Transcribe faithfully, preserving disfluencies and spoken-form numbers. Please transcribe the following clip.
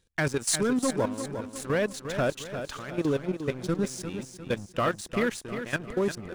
As it swims along, threads touch the tiny living things in the sea, then darts pierce them and poison them.